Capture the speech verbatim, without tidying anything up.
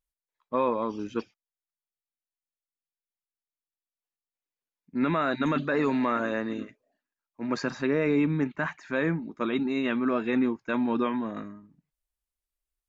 اه اه بالظبط. انما انما الباقي هم يعني هم سرسجية جايين من تحت فاهم، وطالعين ايه يعملوا اغاني وبتاع، الموضوع ما